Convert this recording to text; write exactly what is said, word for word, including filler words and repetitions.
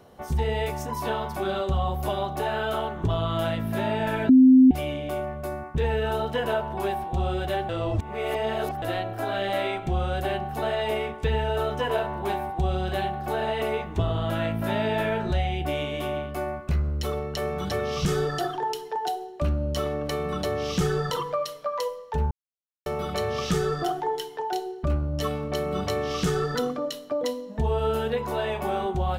Sticks and stones will all fall down, my fair lady. Build it up with wood and oak, wood and clay, wood and clay. Build it up with wood and clay, my fair lady. Shoot, shoot, shoot, shoot. Wood and clay will watch